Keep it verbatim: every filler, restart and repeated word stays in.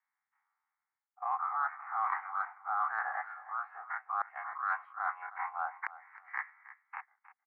All corresponding responses exclusively by immigrants from U K.